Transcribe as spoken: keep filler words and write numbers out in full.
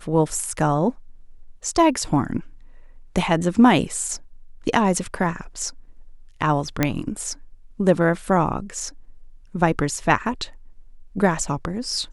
wolf's skull, stag's horn, the heads of mice, the eyes of crabs, owl's brains, liver of frogs, viper's fat, grasshoppers,